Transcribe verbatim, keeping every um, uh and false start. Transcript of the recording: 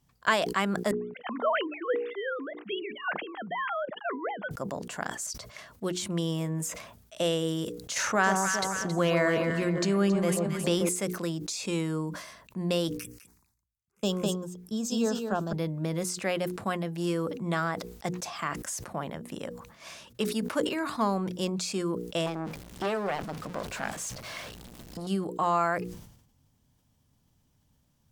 I, I'm a revocable trust, which means a trust, trust where, where you're doing, doing this basically to make things, things easier, easier from an administrative point of view, not a tax point of view. If you put your home into an irrevocable trust, you are